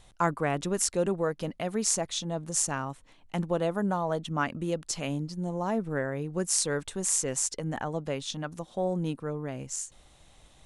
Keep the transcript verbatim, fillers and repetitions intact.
Our graduates go to work in every section of the South, and whatever knowledge might be obtained in the library would serve to assist in the elevation of the whole Negro race.